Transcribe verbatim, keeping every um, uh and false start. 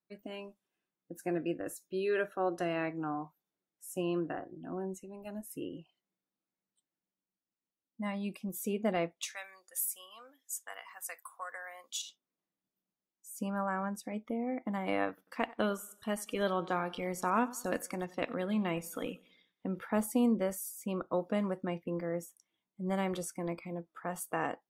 everything, it's going to be this beautiful diagonal seam that no one's even going to see. Now you can see that I've trimmed the seam so that it has a quarter inch seam allowance right there, and I have cut those pesky little dog ears off so it's going to fit really nicely. I'm pressing this seam open with my fingers, and then I'm just going to kind of press that